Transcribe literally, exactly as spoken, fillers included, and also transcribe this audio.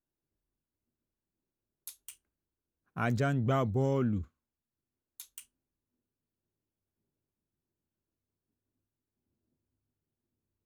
Ajá ń gbá bọ́ọ̀lù.